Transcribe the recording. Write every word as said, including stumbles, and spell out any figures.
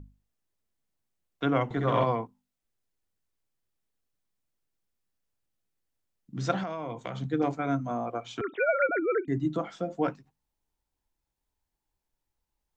طلعوا كده كده اه. اه. بصراحة اه، فعشان كده هو فعلا ما راحش. هي دي تحفة في وقت.